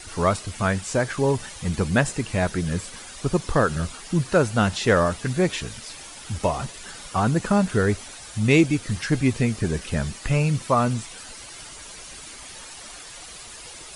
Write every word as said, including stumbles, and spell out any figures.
for us to find sexual and domestic happiness with a partner who does not share our convictions, but, on the contrary, may be contributing to the campaign funds